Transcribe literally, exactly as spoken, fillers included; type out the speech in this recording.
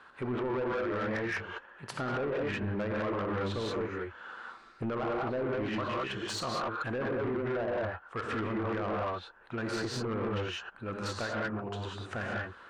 It was already urination, its foundation made by rural soldiery. In the lap of every much it sunk, and ever here and there, for a few hundred yards, it lay submerged below the stagnant waters of the Fen.